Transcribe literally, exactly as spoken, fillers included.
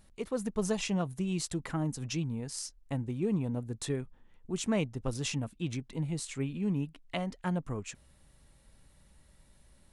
It was the possession of these two kinds of genius, and the union of the two, which made the position of Egypt in history unique and unapproachable.